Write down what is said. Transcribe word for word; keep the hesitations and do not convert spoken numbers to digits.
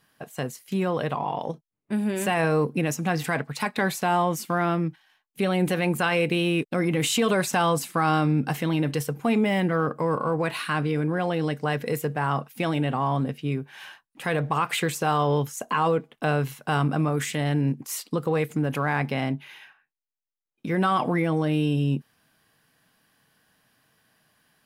that says, feel it all. Mm-hmm. So, you know, sometimes we try to protect ourselves from feelings of anxiety or, you know, shield ourselves from a feeling of disappointment or, or, or what have you. And really, like, life is about feeling it all. And if you try to box yourselves out of um, emotion, look away from the dragon, you're not really